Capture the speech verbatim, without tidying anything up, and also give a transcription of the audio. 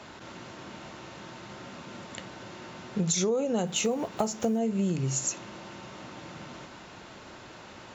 джой на чем остановились